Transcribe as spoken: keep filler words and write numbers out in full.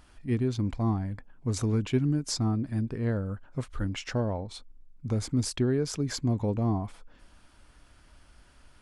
it is implied, was the legitimate son and heir of Prince Charles, thus mysteriously smuggled off.